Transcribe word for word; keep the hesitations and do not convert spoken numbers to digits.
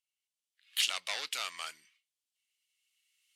Klabautermann